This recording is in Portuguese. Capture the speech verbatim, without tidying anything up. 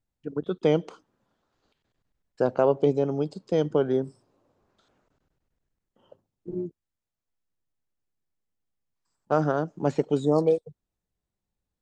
De muito tempo. Você acaba perdendo muito tempo ali. Aham, mas você cozinhou mesmo.